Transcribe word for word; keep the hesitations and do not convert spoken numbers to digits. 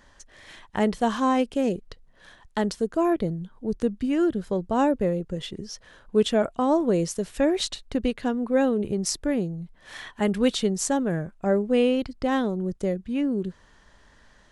and the high gate, and the garden with the beautiful barberry bushes, which are always the first to become grown in spring, and which in summer are weighed down with their beauty.